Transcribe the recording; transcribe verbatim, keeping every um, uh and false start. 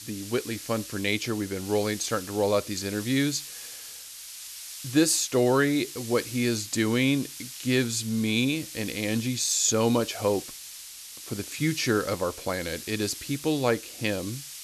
the Whitley Fund for Nature. We've been rolling, starting to roll out these interviews. This story, what he is doing, gives me and Angie so much hope for the future of our planet. It is people like him